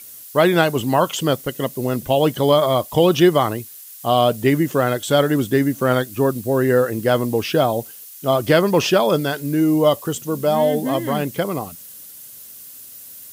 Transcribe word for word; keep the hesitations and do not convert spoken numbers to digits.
Friday night was Mark Smith picking up the win. Paulie uh, Colagiovanni, uh, Davey Franek. Saturday was Davey Franek, Jordan Poirier, and Gavin Bochelle. Uh, Gavin Bochelle in that new uh, Christopher Bell, mm-hmm. uh, Brian Kemenon.